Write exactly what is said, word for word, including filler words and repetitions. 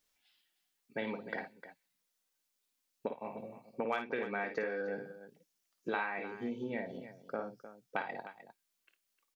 ไม่เหมือนกันบอกบางวันตื่นมาเจอลายเหี้ยๆก็ไปละ